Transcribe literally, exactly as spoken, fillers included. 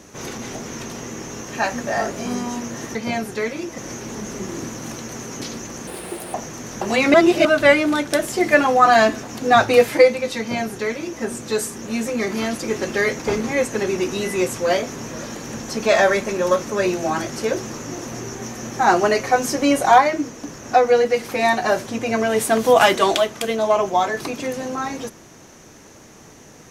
Pack that in. Your hands dirty? When you're making a vivarium like this, you're going to want to not be afraid to get your hands dirty, because just using your hands to get the dirt in here is going to be the easiest way to get everything to look the way you want it to. Uh, when it comes to these, I'm a really big fan of keeping them really simple. I don't like putting a lot of water features in mine. Just